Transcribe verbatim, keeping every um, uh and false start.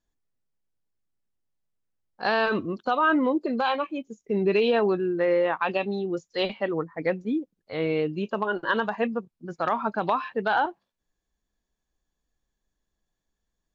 آم، طبعا ممكن بقى ناحية اسكندرية والعجمي والساحل والحاجات دي. آه، دي طبعا أنا بحب بصراحة كبحر بقى.